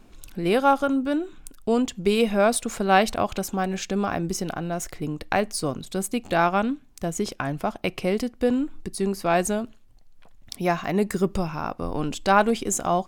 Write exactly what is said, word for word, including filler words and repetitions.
Lehrerin bin und B, hörst du vielleicht auch, dass meine Stimme ein bisschen anders klingt als sonst. Das liegt daran, dass ich einfach erkältet bin, beziehungsweise ja, eine Grippe habe. Und dadurch ist auch